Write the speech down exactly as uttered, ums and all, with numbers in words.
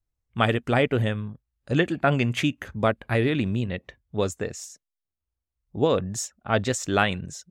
My reply to him, a little tongue-in-cheek, but I really mean it, was this. Words are just lines